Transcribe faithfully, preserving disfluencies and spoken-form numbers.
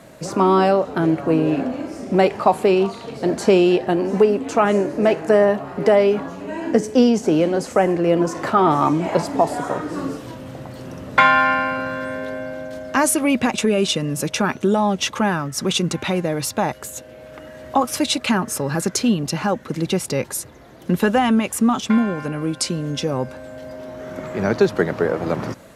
We smile and we make coffee and tea, and we try and make the day as easy and as friendly and as calm as possible. As the repatriations attract large crowds wishing to pay their respects, Oxfordshire Council has a team to help with logistics, and for them it's much more than a routine job. You know, it does bring a bit of a lump.